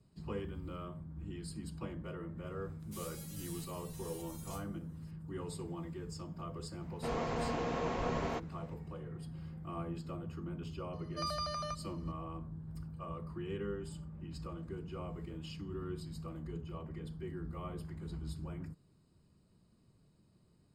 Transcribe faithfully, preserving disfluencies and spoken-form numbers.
Played and uh, he's he's playing better and better, but he was out for a long time, and we also want to get some type of sample size to see different type of players. Uh, he's done a tremendous job against some uh, uh, creators. He's done a good job against shooters. He's done a good job against bigger guys because of his length.